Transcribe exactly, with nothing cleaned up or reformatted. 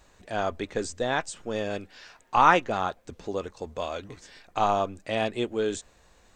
uh, because that's when I got the political bug, um, and it was